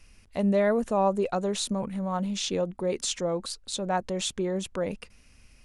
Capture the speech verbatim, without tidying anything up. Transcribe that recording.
And therewithal the others smote him on his shield great strokes, so that their spears brake.